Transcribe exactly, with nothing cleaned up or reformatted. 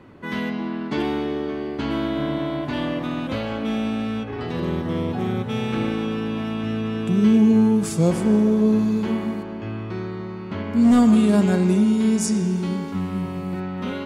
Por favor, não me analise.